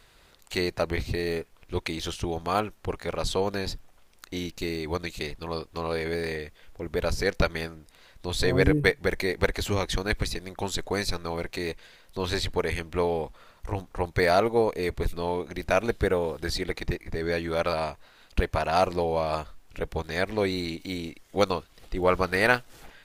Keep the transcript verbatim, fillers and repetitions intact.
que tal vez que lo que hizo estuvo mal, por qué razones, y que bueno, y que no lo, no lo debe de volver a hacer también. No sé, ver, Oye, ver, ver que ver que sus acciones pues tienen consecuencias, no ver que, no sé si por ejemplo rom- rompe algo, eh, pues no gritarle, pero decirle que, te- que debe ayudar a repararlo, a reponerlo, y, y bueno, de igual manera